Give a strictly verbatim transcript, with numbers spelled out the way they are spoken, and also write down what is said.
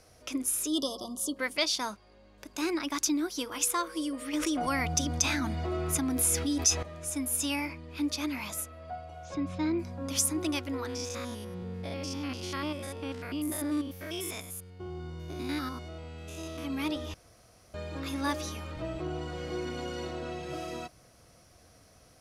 conceited and superficial. But then I got to know you. I saw who you really were deep down. Someone sweet, sincere, and generous. Since then, there's something I've been wanting to tell you. Now, I'm ready. I love you.